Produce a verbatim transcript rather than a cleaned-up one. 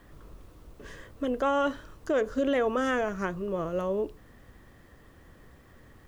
มันก็เกิดขึ้นเร็วมากอะค่ะคุณหมอแล้ว